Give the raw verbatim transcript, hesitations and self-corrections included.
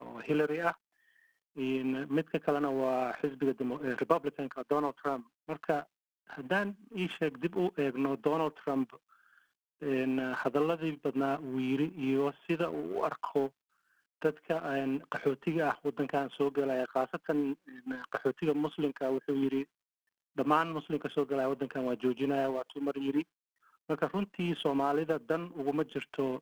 oo Hillary ah in midka kalena waa xisbiga Republicanka Donald Trump marka haddaan ii sheeg dib u eegno Donald Trump in hadalladii badnaa uu yiri iyo sida uu u arko dadka aan qaxootiga ah wadankan soo galaya qaasatan qaxootiga muslimka wuxuu yiri dhamaan muslimka soo galaya wadankan waa joojinaya waa tumar yiri marka runtii Soomaalida dan uguma jirto